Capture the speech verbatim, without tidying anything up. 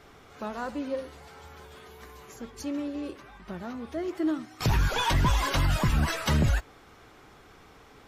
बड़ा भी है। सच्ची में ये बड़ा होता है इतना?